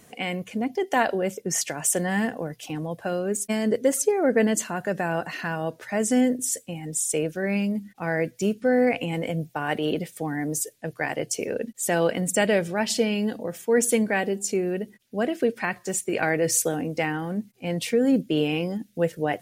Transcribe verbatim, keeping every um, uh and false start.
and connected that with Ustrasana or camel pose. And this year we're going to talk about how presence and savoring are deeper and embodied forms of gratitude. So instead of rushing or forcing gratitude, what if we practice the art of slowing down and truly being with what